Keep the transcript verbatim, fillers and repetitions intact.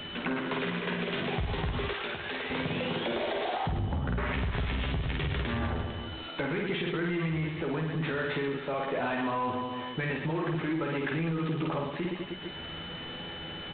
Britische Premierminister Winston Churchill sagte einmal, wenn es morgen früh bei dir klingelt und du kannst sitzen,